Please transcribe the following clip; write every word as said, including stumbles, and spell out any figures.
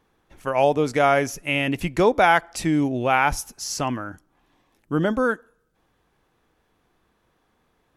for all those guys. And if you go back to last summer, remember